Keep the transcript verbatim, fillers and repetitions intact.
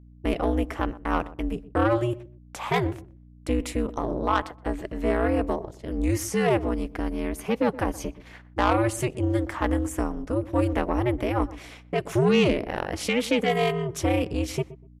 may only come out in the early tenth due to a lot of variables. 뉴스에 보니까 내일 새벽까지 나올 수 있는 가능성도 보인다고 하는데요. 구 일 실시되는 제이십